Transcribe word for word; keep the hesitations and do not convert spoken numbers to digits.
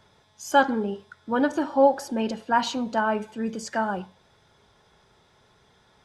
Suddenly, one of the hawks made a flashing dive through the sky.